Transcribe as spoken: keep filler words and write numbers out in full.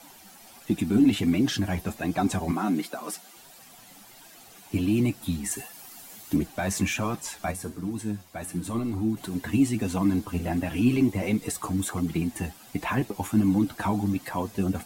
Für gewöhnliche Menschen reicht oft ein ganzer Roman nicht aus. Helene Giese, die mit weißen Shorts, weißer Bluse, weißem Sonnenhut und riesiger Sonnenbrille an der Reling der M S Kungsholm lehnte, mit halb offenem Mund Kaugummi kaute und auf